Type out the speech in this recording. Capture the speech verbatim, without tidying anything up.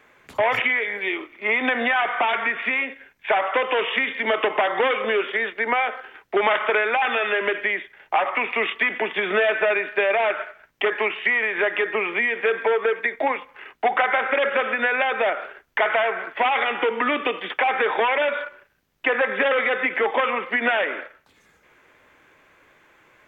Όχι, είναι μια απάντηση σε αυτό το σύστημα, το παγκόσμιο σύστημα που μας τρελάνανε με τις, αυτούς τους τύπους της Νέας Αριστεράς και τους ΣΥΡΙΖΑ και τους δίθεν προοδευτικούς που καταστρέψαν την Ελλάδα, καταφάγαν τον πλούτο της κάθε χώρας και δεν ξέρω γιατί και ο κόσμος πεινάει.